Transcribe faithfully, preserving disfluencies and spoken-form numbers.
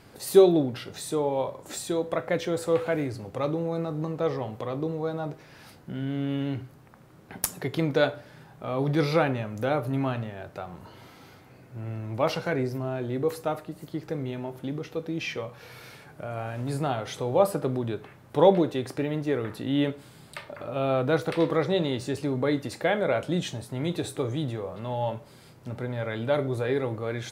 все лучше, все, все прокачивая свою харизму, продумывая над монтажом, продумывая над каким-то э, удержанием, да, внимания, там, э, ваша харизма, либо вставки каких-то мемов, либо что-то еще. Э, не знаю, что у вас это будет. Пробуйте, экспериментируйте. И э, даже такое упражнение есть, если вы боитесь камеры, отлично, снимите сто видео, но... Например, Эльдар Гузаиров говорит,